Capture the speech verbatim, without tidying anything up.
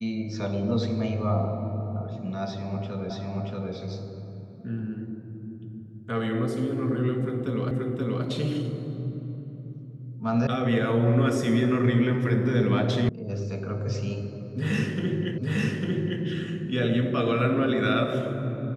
y saliendo sí me iba al gimnasio muchas veces, muchas veces. Mm, había uno así bien horrible enfrente del, ba- enfrente del bache. Mande, Había uno así bien horrible enfrente del bache. este, creo que sí. Y alguien pagó la anualidad.